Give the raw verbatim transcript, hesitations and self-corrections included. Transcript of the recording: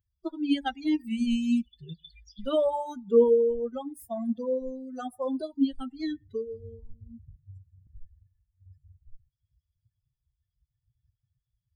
dormira bien vite. Dodo, l'enfant do, l'enfant dormira bientôt.